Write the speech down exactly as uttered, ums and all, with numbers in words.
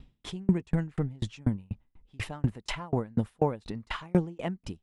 King returned from his journey, he found the tower in the forest entirely empty.